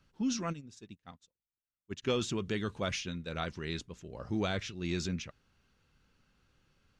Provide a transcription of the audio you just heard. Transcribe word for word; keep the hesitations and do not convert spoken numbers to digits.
who's running the city council? Which goes to a bigger question that I've raised before. Who actually is in charge?